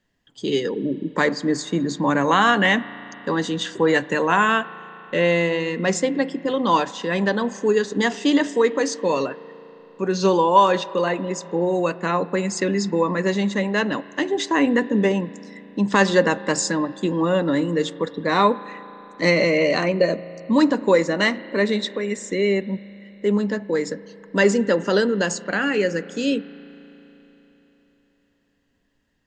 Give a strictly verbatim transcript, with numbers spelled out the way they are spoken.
Que o o pai dos meus filhos mora lá, né, então a gente foi até lá, eh, mas sempre aqui pelo norte, ainda não fui aos minha filha foi com a escola, para o zoológico lá em Lisboa, tal, conheceu Lisboa, mas a gente ainda não. A gente tá ainda também em fase de adaptação aqui, um ano ainda de Portugal, eh, ainda muita coisa, né, pra gente conhecer, tem muita coisa. Mas então, falando das praias aqui